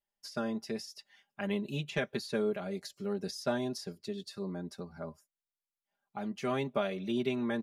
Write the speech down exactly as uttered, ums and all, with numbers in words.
scientist, and in each episode I explore the science of digital mental health. I'm joined by leading mental